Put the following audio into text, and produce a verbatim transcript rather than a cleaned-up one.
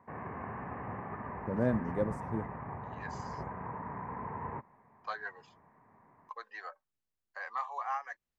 تمام، إجابة صحيحة. يس. طيب يا باشا، خد دي بقى. ما هو أعلى